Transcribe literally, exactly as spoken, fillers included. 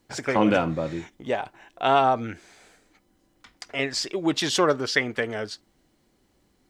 Calm down, buddy. Yeah. Um, and it's, which is sort of the same thing as